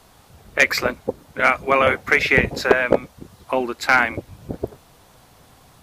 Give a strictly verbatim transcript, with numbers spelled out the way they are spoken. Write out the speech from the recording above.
Excellent. Yeah, well, I appreciate um, all the time